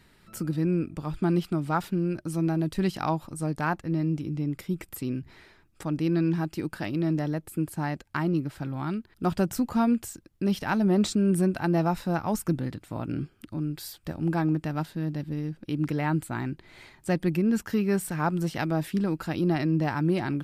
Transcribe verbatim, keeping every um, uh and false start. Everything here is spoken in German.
Zu gewinnen braucht man nicht nur Waffen, sondern natürlich auch SoldatInnen, die in den Krieg ziehen. Von denen hat die Ukraine in der letzten Zeit einige verloren. Noch dazu kommt, nicht alle Menschen sind an der Waffe ausgebildet worden. Und der Umgang mit der Waffe, der will eben gelernt sein. Seit Beginn des Krieges haben sich aber viele UkrainerInnen der Armee angeschlossen.